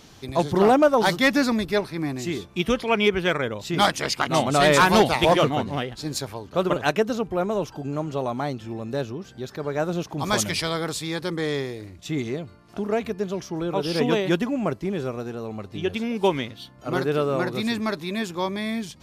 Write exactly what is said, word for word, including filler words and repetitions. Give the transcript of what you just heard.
El problema dels... Aquest és el Miquel Jiménez. Sí. I tu ets la Nieves Herrero. Sí. No, això és que no, no, sense ah, faltar. No, jo, no, no, ja. Sense faltar. Escolta, però aquest és el problema dels cognoms alemanys i holandesos, i és que a vegades es confonen. Home, és que això de Garcia també... Sí, tu, Rai, que tens el Soler a darrere. Jo, jo tinc un Martínez a darrere del Martínez. Jo tinc un Gómez. A darrere del Martínez, Martínez, Gómez...